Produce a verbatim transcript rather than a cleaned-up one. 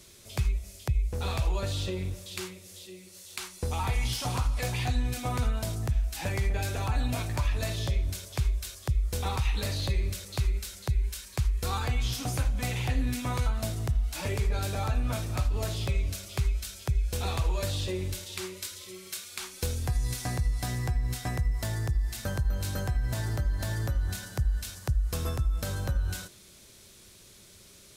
أقوى شي عيش وحقق حلمك، هيدا لعلمك أحلى شي أحلى شي. عيش وسبي حلمك، هيدا لعلمك أقوى شي أقوى شي.